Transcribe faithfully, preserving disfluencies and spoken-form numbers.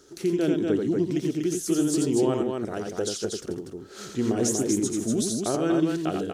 Kindern über Jugendliche bis zu den Senioren reicht das Spektrum. Die meisten gehen zu Fuß, aber nicht alle.